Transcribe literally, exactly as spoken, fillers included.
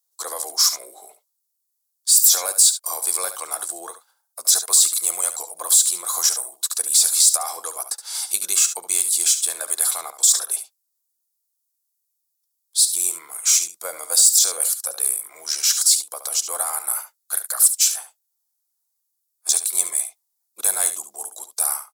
krvavou šmouhu. Střelec ho vyvlekl na dvůr a dřepl si k němu jako obrovský mrchožrout, který se chystá hodovat, i když oběť ještě nevydechla naposledy. S tím šípem ve střevech tady můžeš chcípat až do rána, krkavče. Řekni mi, kde najdu Burguta.